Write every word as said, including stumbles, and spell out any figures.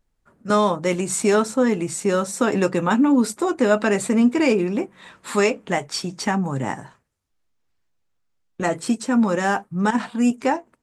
No, delicioso, delicioso. Y lo que más nos gustó, te va a parecer increíble, fue la chicha morada. La chicha morada más rica